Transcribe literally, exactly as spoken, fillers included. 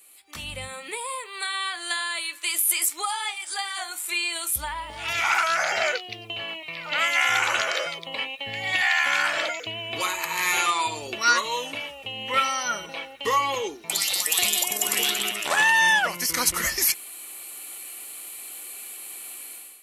Need 'em in my life. This is what love feels like. Wow, bro. Bro. Bro. Bro, this guy's crazy.